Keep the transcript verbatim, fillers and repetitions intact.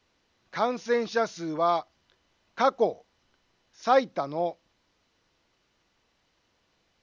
感染者数は過去最多の